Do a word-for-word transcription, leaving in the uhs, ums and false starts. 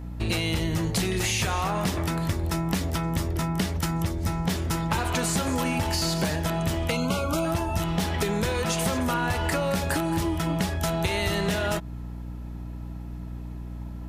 into shock. After some weeks spent in my room, emerged from my cocoon in a